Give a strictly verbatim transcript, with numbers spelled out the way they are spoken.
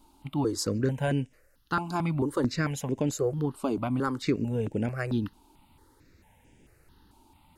tuổi sống đơn thân, tăng hai mươi bốn phần trăm so với con số một phẩy ba mươi lăm triệu người của năm hai nghìn.